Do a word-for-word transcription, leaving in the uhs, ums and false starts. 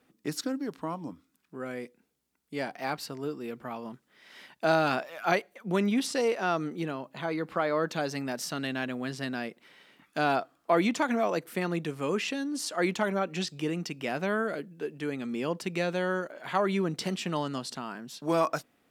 it's going to be a problem. Right. Yeah, absolutely a problem. Uh, I when you say, um, you know, how you're prioritizing that Sunday night and Wednesday night, uh, are you talking about like family devotions? Are you talking about just getting together, uh, doing a meal together? How are you intentional in those times? Well,